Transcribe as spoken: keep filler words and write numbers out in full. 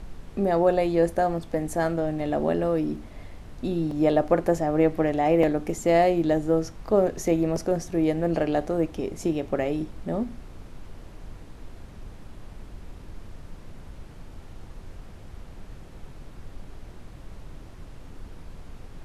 mi abuela y yo estábamos pensando en el abuelo y, y a la puerta se abrió por el aire o lo que sea y las dos co- seguimos construyendo el relato de que sigue por ahí, ¿no?